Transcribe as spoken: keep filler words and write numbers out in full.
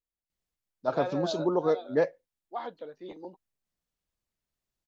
ده كان لا في لا الموسم لا كله لا لا لا. جاي. واحد وثلاثين ممكن.